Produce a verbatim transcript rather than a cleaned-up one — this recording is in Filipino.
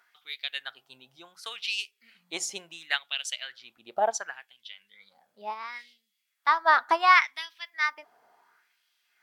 queer ka na nakikinig, yung Soji mm-hmm. is hindi lang para sa L G B T, para sa lahat ng gender yan. Yan. Tama. Kaya dapat natin